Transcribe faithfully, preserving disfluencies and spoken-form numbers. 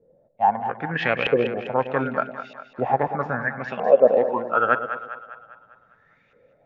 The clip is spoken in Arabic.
يعني مش اكيد مش هبقى كده، بس انا بتكلم بقى في حاجات مثلا هناك مثلا اقدر اكل اتغدى